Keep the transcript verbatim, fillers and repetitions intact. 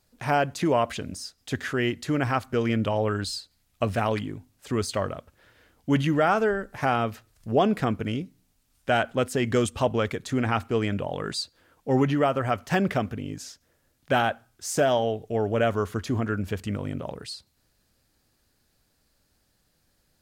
had two options to create two and a half billion dollars of value through a startup. Would you rather have one company that, let's say, goes public at two and a half billion dollars, or would you rather have ten companies that sell or whatever for two hundred fifty million dollars?